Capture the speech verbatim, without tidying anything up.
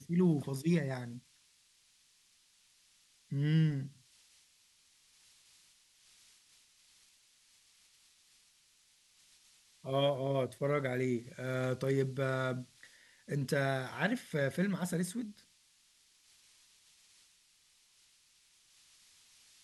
تمثيله فظيع يعني. امم. اه اه اتفرج عليه. آه طيب، آه انت عارف آه، فيلم عسل اسود؟